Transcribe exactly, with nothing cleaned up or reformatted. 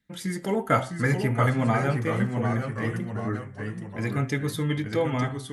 precisa colocar. Mas aqui, uma limonada não tem nem como, né? Não tem nem como. Mas é que eu não tenho costume de tomar.